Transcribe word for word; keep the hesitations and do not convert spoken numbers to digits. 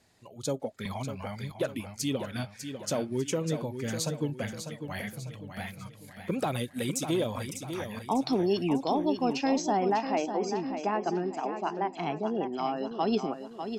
澳洲各地可能響一年之內咧，就會將呢個嘅新冠病毒為係風土病啊。咁但係你自己又係自己係？我同意，如果嗰個趨勢咧係好似而家咁樣走法咧，誒一年內可以成為可以